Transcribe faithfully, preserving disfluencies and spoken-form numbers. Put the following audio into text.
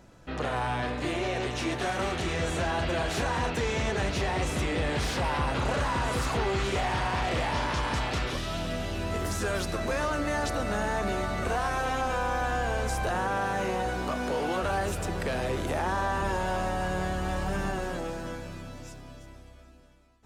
Проверчи дороги задрожат и на части шар расхуярят. И все, что было между нами, растает, по полу растекая.